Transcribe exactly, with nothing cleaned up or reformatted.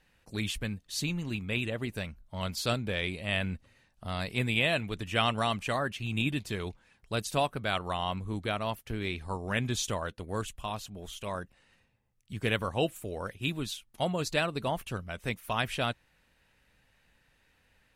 Leishman seemingly made everything on Sunday, and uh, in the end, with the Jon Rahm charge, he needed to. Let's talk about Rahm, who got off to a horrendous start, the worst possible start you could ever hope for. He was almost out of the golf tournament. I think five shots.